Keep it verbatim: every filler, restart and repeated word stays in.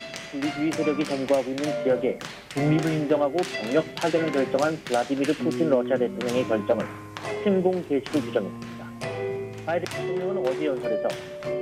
분리주의 세력이 점거하고 있는 지역에 중립을 인정하고 병력 파견을 결정한 블라디미르 푸틴 러시아 대통령의 결정을 침공 개시로 규정했습니다. 바이든 대통령은 어제 연설에서